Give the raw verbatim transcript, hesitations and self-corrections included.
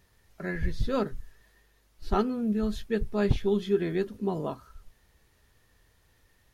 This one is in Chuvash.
Режиссер санӑн велосипедпа ҫул ҫӳреве тупмаллах.